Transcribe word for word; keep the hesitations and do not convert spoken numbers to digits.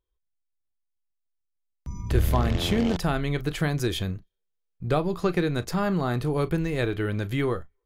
To fine-tune the timing of the transition, double-click it in the timeline to open the editor in the viewer.